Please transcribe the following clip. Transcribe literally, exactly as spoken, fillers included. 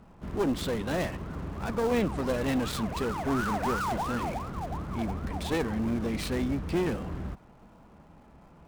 Wouldn't say that. I go in for that innocent till proven guilty thing, even considering who they say you killed.